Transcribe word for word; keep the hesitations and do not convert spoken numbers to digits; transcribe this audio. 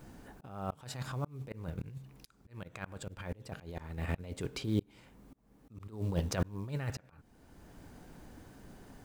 เอ่อเขาใช้คำว่ามันเป็นเหมือนเป็นเหมือนการผจญภัยด้วยจักรยานนะฮะในจุดที่ดูเหมือนจะไม่น่าจะ